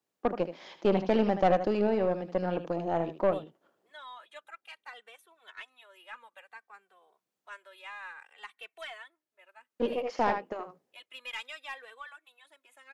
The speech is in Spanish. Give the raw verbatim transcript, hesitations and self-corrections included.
porque tienes que alimentar a tu hijo y obviamente no le puedes dar alcohol. No, yo creo que tal vez un año, digamos, ¿verdad? Cuando, cuando ya las que puedan, ¿verdad? Sí, exacto. El primer año ya luego los niños empiezan a